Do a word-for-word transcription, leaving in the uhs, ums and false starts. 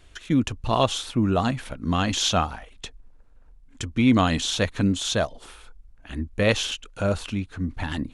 for you to pass through life at my side, to be my second self and best earthly companion.